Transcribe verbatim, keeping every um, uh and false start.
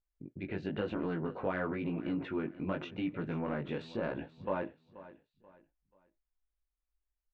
because it doesn't really require reading into it much deeper than what I just said. But